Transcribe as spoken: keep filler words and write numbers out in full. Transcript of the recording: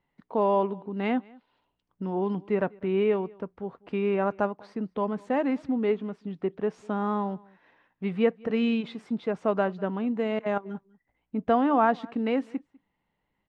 psicólogo, né? No, no terapeuta, porque ela estava com sintomas seríssimos mesmo, assim, de depressão, vivia triste, sentia saudade da mãe dela. Então, eu acho que nesse